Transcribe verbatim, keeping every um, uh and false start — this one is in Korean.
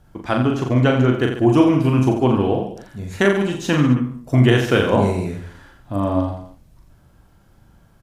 반도체 공장 지을 때 보조금 주는 조건으로 예. 세부 지침 공개했어요. 예, 예. 어,